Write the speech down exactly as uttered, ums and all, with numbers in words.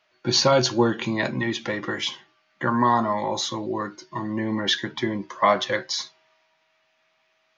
Besides working at newspapers, Germano also worked on numerous cartoon projects.